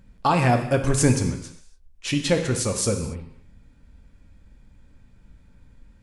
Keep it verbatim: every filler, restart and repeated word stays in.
I have a presentiment. She checked herself suddenly.